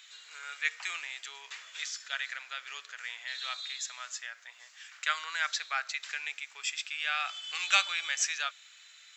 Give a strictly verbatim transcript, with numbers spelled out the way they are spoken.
व्यक्तियों ने जो इस कार्यक्रम का विरोध कर रहे हैं, जो आपके ही समाज से आते हैं, क्या उन्होंने आपसे बातचीत करने की कोशिश की या उनका कोई मैसेज आप